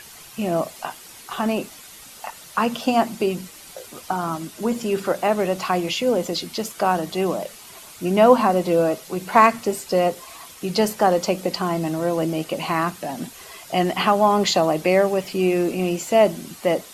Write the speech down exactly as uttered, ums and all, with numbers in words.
you know, honey, I can't be um, with you forever to tie your shoelaces. You just got to do it. You know how to do it. We practiced it. You just got to take the time and really make it happen. And how long shall I bear with you? You know, he said that